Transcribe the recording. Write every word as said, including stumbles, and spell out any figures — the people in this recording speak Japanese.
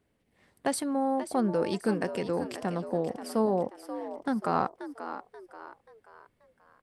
私も今度行くんだけど、北の方。そう。なんか、